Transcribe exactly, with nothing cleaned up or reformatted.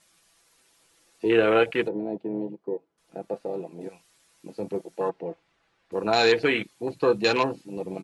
Sí, la verdad que también aquí en México ha pasado lo mismo. No se han preocupado por, por nada de eso y justo ya nos normalizamos